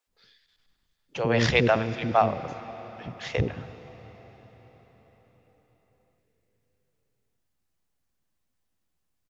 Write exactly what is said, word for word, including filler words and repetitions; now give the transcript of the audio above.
Yo Yo Vegeta Vegeta me me flipaba, flipaba. bro. Vegeta.